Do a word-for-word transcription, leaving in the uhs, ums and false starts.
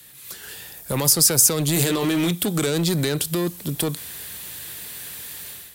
É uma associação de renome muito grande dentro do, do todo